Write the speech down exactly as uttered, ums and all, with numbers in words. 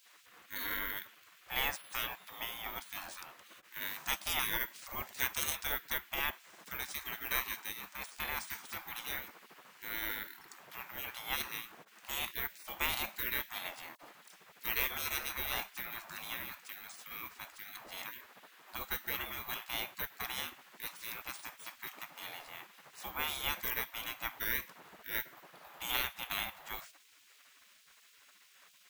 Please send me your suggestion. देखिए अगर fruit खाते हैं तो आपका पेट थोड़ा सा गड़बड़ा जाता है, तो इसके लिए सबसे बढ़िया ट्रीटमेंट ये है कि आप सुबह एक काढ़ा पी लीजिए। काढ़े में रहेगा एक चम्मच धनिया, एक चम्मच सौंफ, एक चम्मच जीरा, दो कप पानी में उबल के एक कप करिए, एक चीनी के सिप सिप करके पी लीजिए। सुबह ये काढ़ा पीने के बाद